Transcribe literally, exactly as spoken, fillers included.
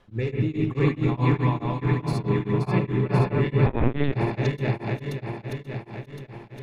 Maybe great